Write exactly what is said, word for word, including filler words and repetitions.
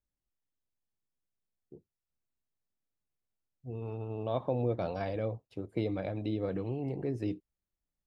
Ừm, nó không mưa cả ngày đâu, trừ khi mà em đi vào đúng những cái dịp